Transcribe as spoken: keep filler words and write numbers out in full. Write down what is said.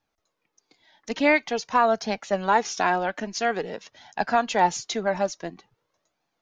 The character's politics and lifestyle are conservative, a contrast to her husband.